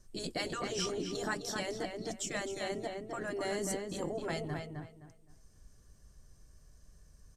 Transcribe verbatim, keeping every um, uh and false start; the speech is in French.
et est d'origine irakienne, lituanienne, polonaise et roumaine.